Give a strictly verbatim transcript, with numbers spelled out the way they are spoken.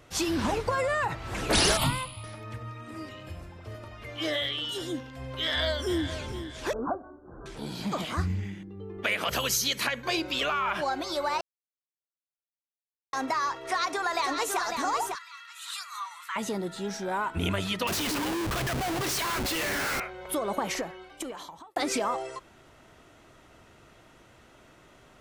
惊鸿贯日。背后偷袭太卑鄙了！我们以为，想到抓住了两个小偷，幸好我发现的及时。你们以多欺少，快点放我们下去！做了坏事就要好好反省。